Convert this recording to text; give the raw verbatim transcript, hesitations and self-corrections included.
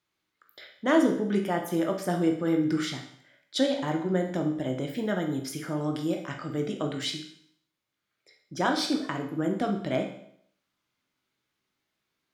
Názov publikácie obsahuje pojem duša, čo je argumentom pre definovanie psychológie ako vedy o duši. Ďalším argumentom pre